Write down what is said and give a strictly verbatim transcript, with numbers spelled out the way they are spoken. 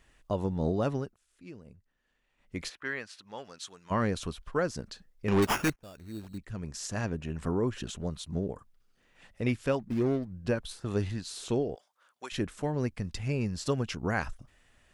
of a malevolent feeling. He experienced moments when Marius was present, in which he thought he was becoming savage and ferocious once more, and he felt the old depths of his soul, which had formerly contained so much wrath,